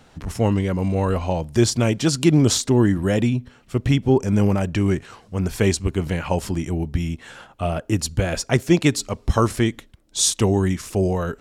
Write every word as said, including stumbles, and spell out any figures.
performing at Memorial Hall this night, just getting the story ready for people. And then when I do it on the Facebook event, hopefully it will be uh, its best. I think it's a perfect story for